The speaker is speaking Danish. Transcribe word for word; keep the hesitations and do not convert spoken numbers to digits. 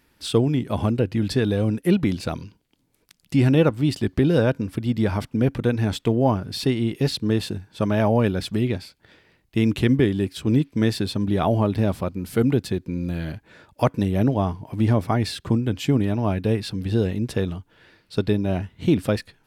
Sony og Honda, de vil til at lave en elbil sammen. De har netop vist lidt billeder af den, fordi de har haft den med på den her store C E S-messe, som er over i Las Vegas. Det er en kæmpe elektronikmesse, som bliver afholdt her fra den femte til den ottende januar, og vi har faktisk kun den syvende januar i dag, som vi sidder og indtaler, så den er helt frisk